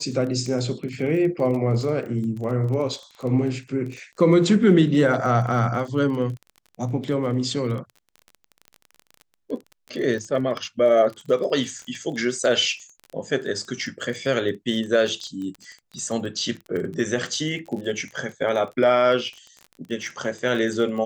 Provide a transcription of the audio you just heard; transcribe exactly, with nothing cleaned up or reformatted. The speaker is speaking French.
c'est ta destination préférée, parle-moi-en et voyons voir comment je peux, comment tu peux m'aider à, à, à, à vraiment accomplir ma mission là. Ok, ça marche. Bah, tout d'abord, il, f- il faut que je sache, en fait, est-ce que tu préfères les paysages qui, qui sont de type euh, désertique, ou bien tu préfères la plage, ou bien tu préfères les zones